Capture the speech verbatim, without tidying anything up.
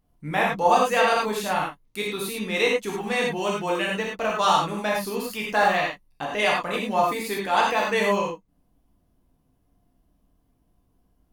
ਮੈਂ ਬਹੁਤ ਜ਼ਿਆਦਾ ਖੁਸ਼ ਹਾਂ ਕਿ ਤੁਸੀਂ ਮੇਰੇ ਚੁਭਵੇਂ ਬੋਲ ਬੋਲਣ ਦੇ ਪ੍ਰਭਾਵ ਨੂੰ ਮਹਿਸੂਸ ਕੀਤਾ ਹੈ ਅਤੇ ਆਪਣੀ ਮੁਆਫ਼ੀ ਸਵੀਕਾਰ ਕਰਦੇ ਹੋ।